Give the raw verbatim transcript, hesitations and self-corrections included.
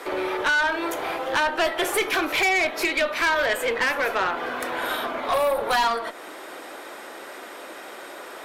Um, uh, but does it compare to your palace in Agrabah? Oh, well,